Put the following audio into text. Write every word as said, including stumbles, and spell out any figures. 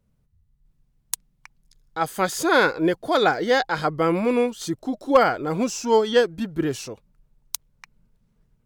Afasa a ne kɔla yɛ ahabammono si kuku a n'ahosuo yɛ bibire so.